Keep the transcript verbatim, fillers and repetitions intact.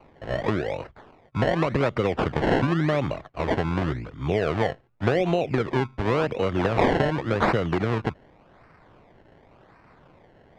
Ja. Mamma berättade också på sin mamma, alltså min mamma. Mamma blev upprörd och ledsen men kände det inte